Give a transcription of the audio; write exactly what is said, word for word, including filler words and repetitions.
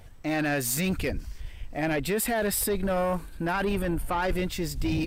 and a zinkin. And I just had a signal not even five inches deep